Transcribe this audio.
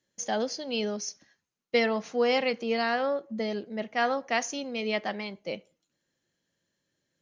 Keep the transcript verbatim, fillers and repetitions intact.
Estados Unidos, pero fue retirado del mercado casi inmediatamente.